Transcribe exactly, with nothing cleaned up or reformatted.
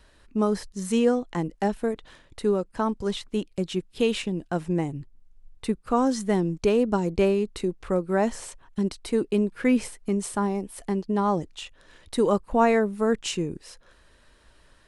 most zeal and effort to accomplish the education of men, to cause them day by day to progress and to increase in science and knowledge, to acquire virtues,